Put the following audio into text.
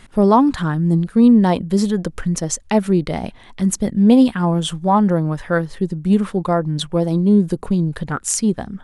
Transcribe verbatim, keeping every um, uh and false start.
For a long time, the Green Knight visited the princess every day and spent many hours wandering with her through the beautiful gardens where they knew the queen could not see them.